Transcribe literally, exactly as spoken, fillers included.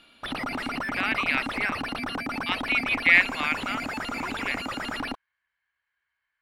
खिलाड़ी आसेआ अति दी टैल मारना रूल है।